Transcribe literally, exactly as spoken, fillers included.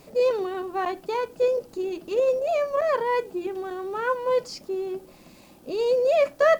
Родимого тятеньки и не мы родимы мамочки, и никто